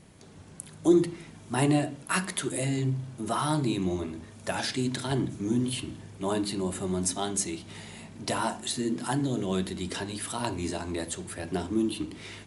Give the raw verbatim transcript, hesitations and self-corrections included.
Und meine aktuellen Wahrnehmungen, da steht dran, München, neunzehn Uhr fünfundzwanzig. Da sind andere Leute, die kann ich fragen, die sagen, der Zug fährt nach München.